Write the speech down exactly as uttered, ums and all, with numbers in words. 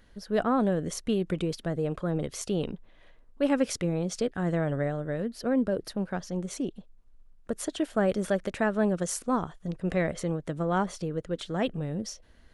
As we all know the speed produced by the employment of steam. We have experienced it either on railroads or in boats when crossing the sea. But such a flight is like the traveling of a sloth in comparison with the velocity with which light moves.